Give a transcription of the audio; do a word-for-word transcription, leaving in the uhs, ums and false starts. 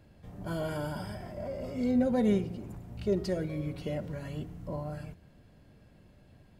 Uh, nobody can tell you you can't write or